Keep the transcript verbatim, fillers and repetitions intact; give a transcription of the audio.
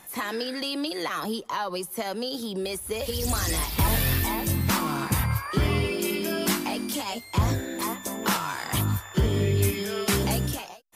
Tommy leave me alone, he always tell me he miss it. He wanna F F R E A K F F R E A K